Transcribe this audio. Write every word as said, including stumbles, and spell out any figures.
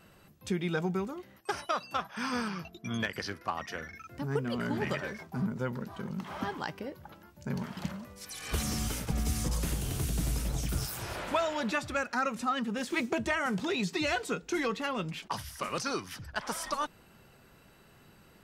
two D level builder? Negative, Barjo. That would be cool, Negative. though. I know, they won't do it. I'd like it. They won't do it. Well, we're just about out of time for this week, but Darren, please, the answer to your challenge. Affirmative. At the start...